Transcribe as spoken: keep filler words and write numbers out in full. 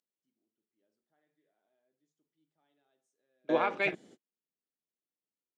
Du hast recht.